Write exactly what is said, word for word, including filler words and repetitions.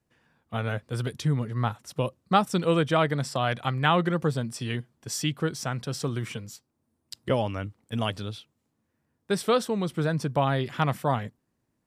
I know, there's a bit too much maths, but maths and other jargon aside, I'm now going to present to you the Secret Santa solutions. Go on then, enlighten us. This first one was presented by Hannah Fry.